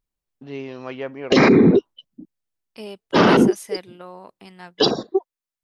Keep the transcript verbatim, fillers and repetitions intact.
de Miami. Eh, puedes hacerlo en abril.